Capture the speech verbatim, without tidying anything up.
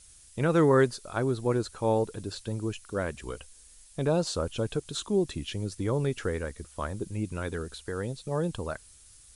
In other words, I was what is called a distinguished graduate, and as such I took to school teaching as the only trade I could find that need neither experience nor intellect.